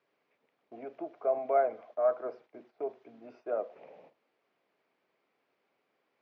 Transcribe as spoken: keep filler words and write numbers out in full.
ютуб комбайн акрос пятьсот пятьдесят.